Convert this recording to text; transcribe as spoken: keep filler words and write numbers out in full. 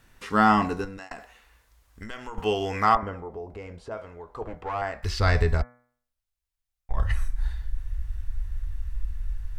round, and then that memorable, not memorable Game seven where Kobe Bryant decided uh, more.